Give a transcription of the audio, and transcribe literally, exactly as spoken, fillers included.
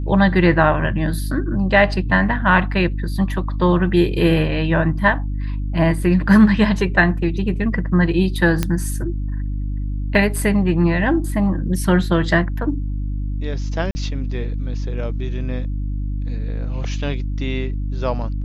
Ona göre davranıyorsun. Gerçekten de harika yapıyorsun. Çok doğru bir e, yöntem. E, senin bu konuda gerçekten tebrik ediyorum. Kadınları iyi çözmüşsün. Evet, seni dinliyorum. Senin bir soru soracaktın. Ya sen şimdi mesela birini e, hoşuna gittiği zaman